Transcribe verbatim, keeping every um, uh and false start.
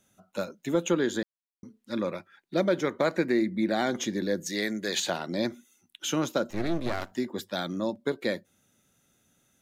Ti faccio l'esempio. Allora, la maggior parte dei bilanci delle aziende sane sono stati rinviati quest'anno perché